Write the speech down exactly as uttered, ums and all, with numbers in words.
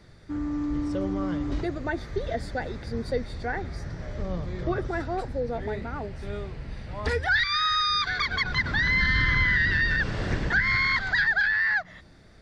So am I. No, but my feet are sweaty because I'm so stressed. Oh. What if my heart falls out my mouth? Two, one.